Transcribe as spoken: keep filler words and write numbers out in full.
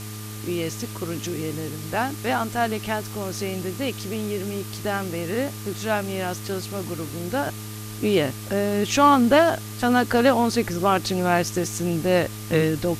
üyesi, kurucu üyelerinden ve Antalya Kent Konseyi'nde de iki bin yirmi ikiden beri Kültürel Miras Çalışma Grubu'nda üye. Ee, şu anda Çanakkale on sekiz Mart Üniversitesi'nde e, doktor